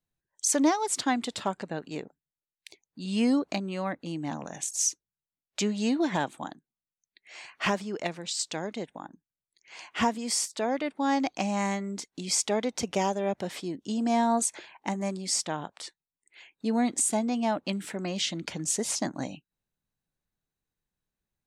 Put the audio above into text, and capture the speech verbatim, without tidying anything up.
So now it's time to talk about you. You and your email lists. Do you have one? Have you ever started one? Have you started one and you started to gather up a few emails and then you stopped? You weren't sending out information consistently.